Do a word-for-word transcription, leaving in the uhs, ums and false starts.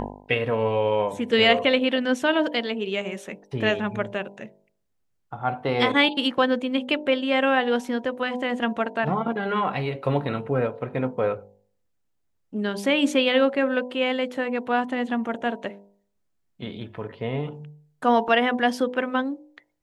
Pero, Si tuvieras que pero elegir uno solo, elegirías ese, sí, teletransportarte. Ajá, aparte, y, y cuando tienes que pelear o algo, si no te puedes teletransportar. no, no, no, ahí como que no puedo, ¿por qué no puedo? No sé, y si hay algo que bloquea el hecho de que puedas teletransportarte. ¿Y, y por qué? Como por ejemplo a Superman.